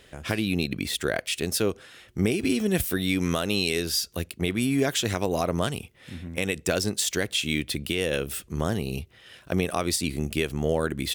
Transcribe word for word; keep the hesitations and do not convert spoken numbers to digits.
Yes. How do you need to be stretched? And so maybe even if for you money is like, maybe you actually have a lot of money mm-hmm. and it doesn't stretch you to give money. I mean, obviously you can give more to be